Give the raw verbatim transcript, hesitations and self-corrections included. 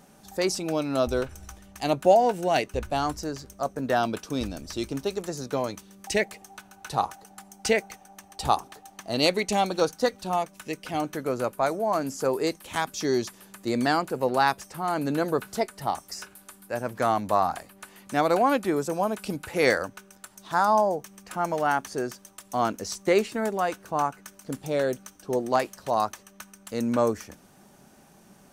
facing one another, and a ball of light that bounces up and down between them. So you can think of this as going tick-tock, tick-tock. And every time it goes tick-tock, the counter goes up by one, so it captures the amount of elapsed time, the number of tick-tocks that have gone by. Now what I want to do is I want to compare how time elapses on a stationary light clock compared to a light clock in motion.